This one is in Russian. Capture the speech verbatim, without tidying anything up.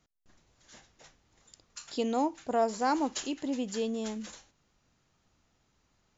кино про замок и привидения